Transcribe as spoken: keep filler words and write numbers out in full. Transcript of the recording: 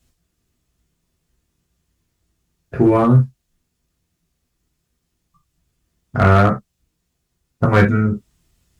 Thua. À, xong rồi